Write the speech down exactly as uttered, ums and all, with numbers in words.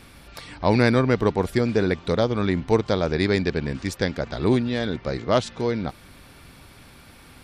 A una enorme proporción del electorado no le importa la deriva independentista en Cataluña, en el País Vasco, en